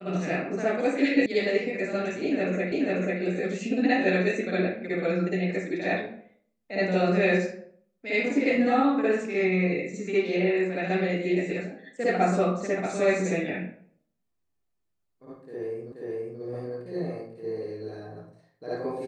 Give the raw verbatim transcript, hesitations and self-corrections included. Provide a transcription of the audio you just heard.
conocer. O sea, pues que yo le dije que son así, o sea, aquí, o sea, que le estoy ofreciendo una terapia psicológica, que por eso me tenía que escuchar. Entonces, me dijo así que no, pero es que si sí quieres, cuéntame de ti, y así, o sea, se pasó, se pasó ese señor. Ok, ok, me imagino que, que la, la confianza